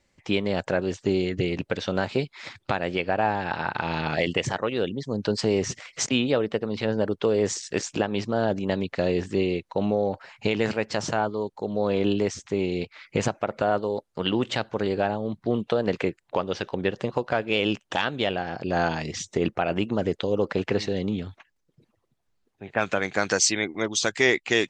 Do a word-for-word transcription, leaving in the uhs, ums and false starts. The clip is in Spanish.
tiene a través de, del personaje para llegar a, a el desarrollo del mismo. Entonces, sí, ahorita que mencionas Naruto es, es la misma dinámica, es de cómo él es rechazado, cómo él este, es apartado, o lucha por llegar a un punto en el que cuando se convierte en Hokage, él cambia la, la, este, el paradigma de todo lo que él creció de niño. Me encanta, me encanta. Sí, me, me gusta que, que,